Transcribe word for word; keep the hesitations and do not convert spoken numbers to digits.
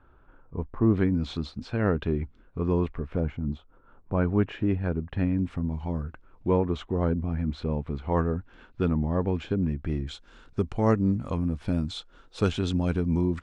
of proving the sincerity of those professions by which he had obtained from a heart well described by himself as harder than a marble chimney-piece, the pardon of an offense such as might have moved